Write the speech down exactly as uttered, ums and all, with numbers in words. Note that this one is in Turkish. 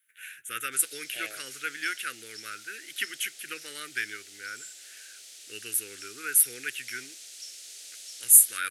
Zaten mesela on kilo evet. kaldırabiliyorken normalde iki buçuk kilo falan deniyordum yani. O da zorluyordu ve sonraki gün asla